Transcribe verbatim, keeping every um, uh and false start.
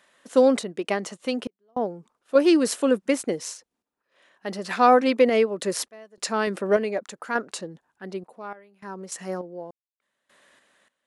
Thornton began to think it long, for he was full of business, and had hardly been able to spare the time for running up to Crampton and inquiring how Miss Hale was.